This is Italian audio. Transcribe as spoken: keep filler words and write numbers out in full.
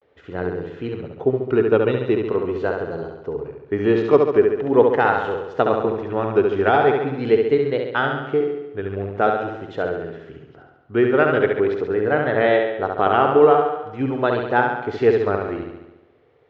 Il finale del film completamente improvvisato dall'attore. Ridley Scott per puro caso stava continuando a girare e quindi le tenne anche nel montaggio ufficiale del film. Blade Runner è questo, Blade Runner è la parabola di un'umanità che si è smarrita.